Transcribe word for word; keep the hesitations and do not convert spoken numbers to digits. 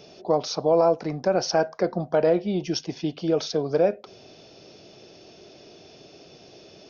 qualsevol altre interessat que comparegui i justifiqui el seu dret